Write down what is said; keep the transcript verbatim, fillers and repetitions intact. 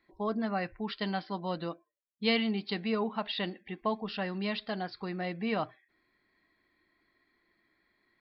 podneva je pušten na slobodu. Jerinić je bio uhapšen pri pokušaju mještana s kojima je bio